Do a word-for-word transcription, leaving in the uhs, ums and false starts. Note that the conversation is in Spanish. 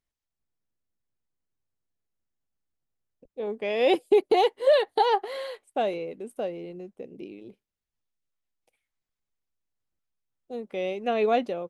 Ok. Está bien, está bien, entendible. Ok, no, igual yo.